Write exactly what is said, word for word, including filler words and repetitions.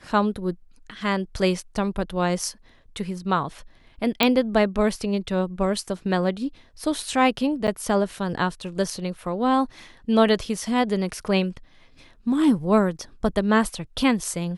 hummed with hand placed trumpet-wise to his mouth, and ended by bursting into a burst of melody so striking that Selifan, after listening for a while, nodded his head and exclaimed, "My word, but the master can sing!"